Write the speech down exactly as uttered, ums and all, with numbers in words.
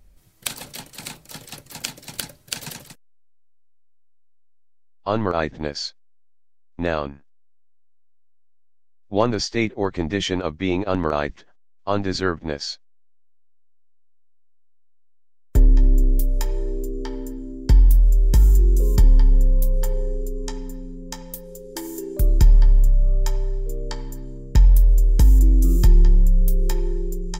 Unmerithness. Noun. one. The state or condition of being unmerithed, undeservedness.